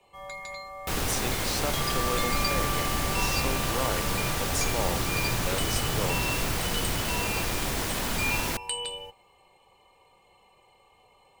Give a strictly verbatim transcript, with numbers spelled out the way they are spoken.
It seems such a little thing, so bright, but small, and still.